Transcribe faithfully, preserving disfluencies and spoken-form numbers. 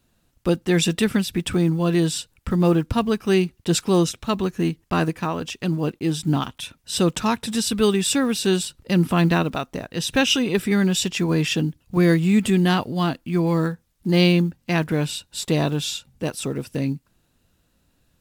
But there's a difference between what is promoted publicly, disclosed publicly by the college, and what is not. So talk to Disability Services and find out about that, especially if you're in a situation where you do not want your name, address, status, that sort of thing